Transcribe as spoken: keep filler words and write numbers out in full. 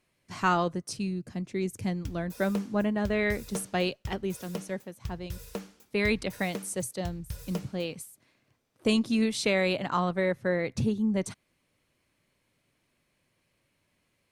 how the two countries can learn from one another, despite, at least on the surface, having very different systems in place. Thank you, Sherry and Oliver, for taking the time